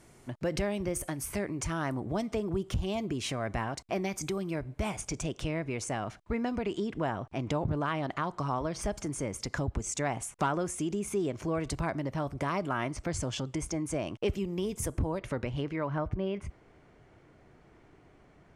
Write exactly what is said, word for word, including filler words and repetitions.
But during this uncertain time, one thing we can be sure about, and that's doing your best to take care of yourself. Remember to eat well and don't rely on alcohol or substances to cope with stress. Follow C D C and Florida Department of Health guidelines for social distancing. If you need support for behavioral health needs,